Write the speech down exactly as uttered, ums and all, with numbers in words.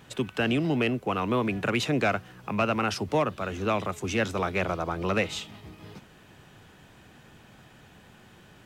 Vaig tenir un moment quan el meu amic Ravi Shankar em va demanar suport per ajudar els refugiats de la guerra de Bangladesh.